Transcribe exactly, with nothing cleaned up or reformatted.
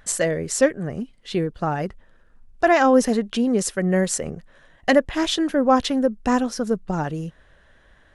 "Very certainly," she replied, "but I always had a genius for nursing, and a passion for watching the battles of the body.